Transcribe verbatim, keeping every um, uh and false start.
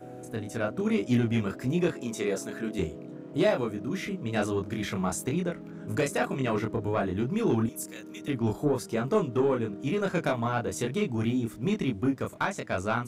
о литературе и любимых книгах интересных людей. Я его ведущий, меня зовут Гриша Мастридер. В гостях у меня уже побывали Людмила Улицкая, Дмитрий Глуховский, Антон Долин, Ирина Хакамада, Сергей Гуриев, Дмитрий Быков, Ася Казанская.